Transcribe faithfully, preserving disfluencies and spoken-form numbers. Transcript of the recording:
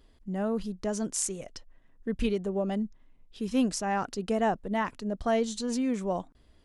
"No, he doesn't see it," repeated the woman. "He thinks I ought to get up and act in the play just as usual."